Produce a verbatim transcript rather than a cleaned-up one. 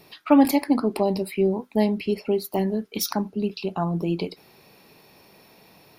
From a technical point of view, the M P three standard is completely outdated.